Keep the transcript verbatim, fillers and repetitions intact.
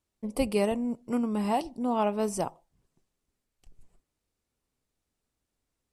n taggara n unemhal n uɣerbaz-a.